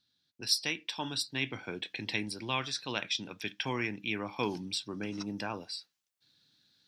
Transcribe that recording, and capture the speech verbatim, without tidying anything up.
The State Thomas neighborhood contains the largest collection of Victorian-era homes remaining in Dallas.